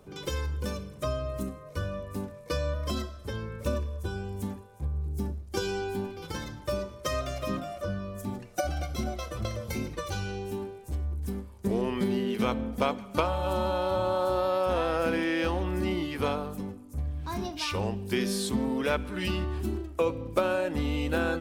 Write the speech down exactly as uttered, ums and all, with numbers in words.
On y va, papa, allez, on y va, on y va. Chanter sous la pluie, hop, nina.